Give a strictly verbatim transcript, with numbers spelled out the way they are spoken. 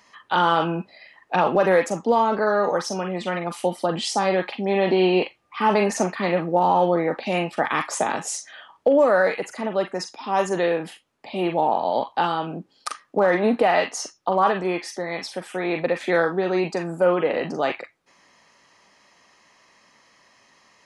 Um, uh, whether it's a blogger or someone who's running a full-fledged site or community, having some kind of wall where you're paying for access. Or it's kind of like this positive paywall um, where you get a lot of the experience for free, but if you're really devoted, like